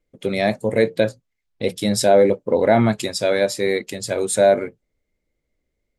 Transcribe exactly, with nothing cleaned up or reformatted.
oportunidades correctas es quien sabe los programas, quien sabe hacer, quien sabe usar